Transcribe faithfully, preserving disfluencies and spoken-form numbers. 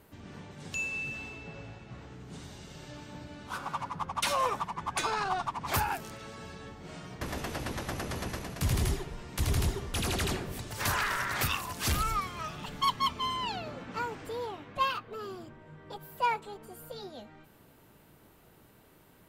Oh dear, Batman! It's so good to see you.